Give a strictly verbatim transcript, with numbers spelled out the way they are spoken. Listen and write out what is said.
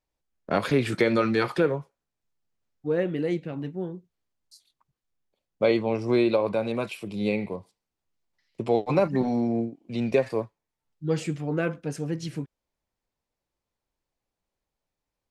Après, ils jouent quand même dans le meilleur club, hein. Ouais, mais là, ils perdent des points, hein. Bah, ils vont jouer leur dernier match, il faut qu'ils gagnent, quoi. C'est pour Naples ou l'Inter, toi? Moi, je suis pour Naples parce qu'en fait, il faut